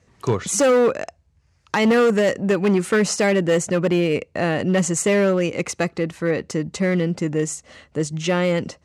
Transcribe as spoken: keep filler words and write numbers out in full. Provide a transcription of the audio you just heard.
Of course. So I know that, that when you first started this, nobody uh, necessarily expected for it to turn into this this giant